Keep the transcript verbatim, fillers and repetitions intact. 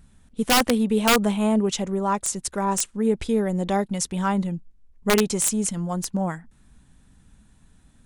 He thought that he beheld the hand which had relaxed its grasp reappear in the darkness behind him, ready to seize him once more.